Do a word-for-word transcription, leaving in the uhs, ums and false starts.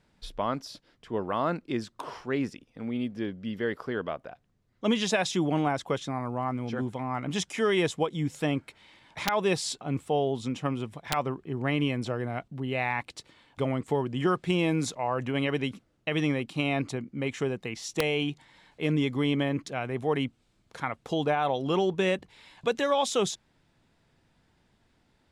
response to Iran is crazy, and we need to be very clear about that. Let me just ask you one last question on Iran, then we'll sure. move on. I'm just curious what you think, how this unfolds in terms of how the Iranians are going to react going forward. The Europeans are doing everything everything they can to make sure that they stay in the agreement. Uh, they've already kind of pulled out a little bit, but they're also